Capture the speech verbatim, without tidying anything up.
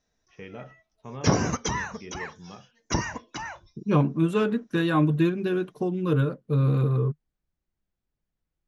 şeyler. Sana nasıl geliyor bunlar? Hocam özellikle yani bu derin devlet konuları e,